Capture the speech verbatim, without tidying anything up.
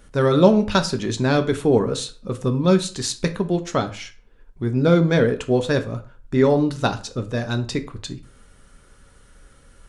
There are long passages now before us of the most despicable trash, with no merit whatever beyond that of their antiquity.